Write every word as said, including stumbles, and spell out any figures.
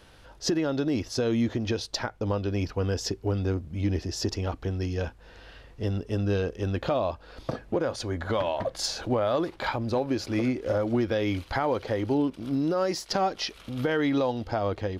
sitting underneath, so you can just tap them underneath when they're sit when the unit is sitting up in the uh, in in the in the car. What else have we got? Well, it comes obviously uh, with a power cable. Nice touch, very long power cable.